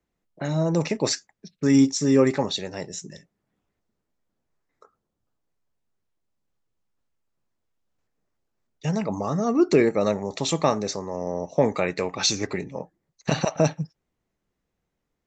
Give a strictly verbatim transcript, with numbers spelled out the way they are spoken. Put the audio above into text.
ああ、でも結構ススイーツ寄りかもしれないですね。いや、なんか学ぶというか、なんかもう図書館でその本借りてお菓子作りの。